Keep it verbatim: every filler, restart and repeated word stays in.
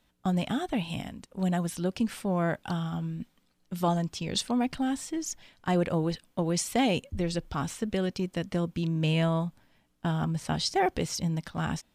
On the other hand, when I was looking for um, volunteers for my classes, I would always always say there's a possibility that there'll be male uh, massage therapists in the class.